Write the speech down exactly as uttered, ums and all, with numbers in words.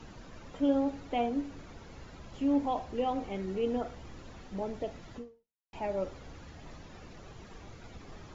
Claude Tang, Chew Hock Leong, and Leonard Montague Harrod.